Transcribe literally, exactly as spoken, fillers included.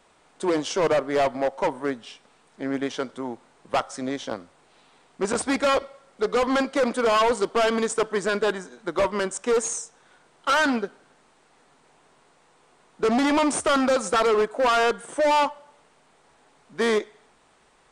to ensure that we have more coverage in relation to vaccination. Mister Speaker, the government came to the House, the Prime Minister presented his, the government's case, and the minimum standards that are required for the